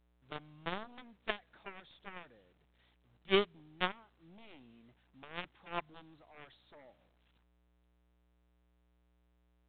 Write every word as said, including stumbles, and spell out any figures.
the moment that car started did not mean my problems are solved.